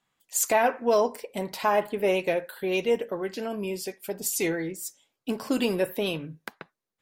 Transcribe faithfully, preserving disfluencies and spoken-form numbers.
Scott Wilk and Todd Yvega created original music for the series, including the theme.